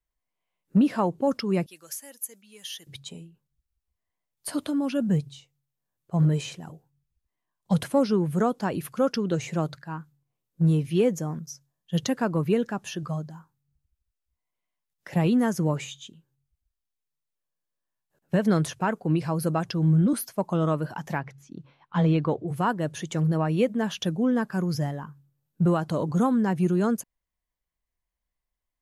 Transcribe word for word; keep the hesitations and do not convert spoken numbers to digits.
Michał poczuł, jak jego serce bije szybciej. Co to może być? Pomyślał. Otworzył wrota i wkroczył do środka, nie wiedząc, że czeka go wielka przygoda. Kraina złości. Wewnątrz parku Michał zobaczył mnóstwo kolorowych atrakcji, ale jego uwagę przyciągnęła jedna szczególna karuzela. Była to ogromna, wirująca